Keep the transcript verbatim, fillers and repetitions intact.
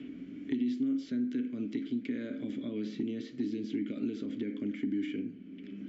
It is not centered on taking care of our senior citizens regardless of their contribution.